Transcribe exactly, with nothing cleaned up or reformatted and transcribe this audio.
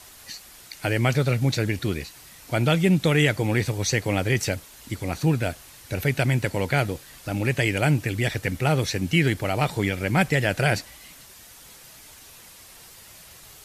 además de otras muchas virtudes. Cuando alguien torea como lo hizo José con la derecha y con la zurda, perfectamente colocado, la muleta ahí delante, el viaje templado, sentido y por abajo y el remate allá atrás,